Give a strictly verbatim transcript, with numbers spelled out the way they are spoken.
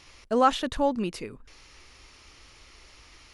Elisha told me to.